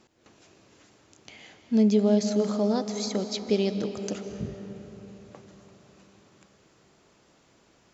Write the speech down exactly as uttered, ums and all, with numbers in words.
Надеваю свой халат, все, теперь я доктор.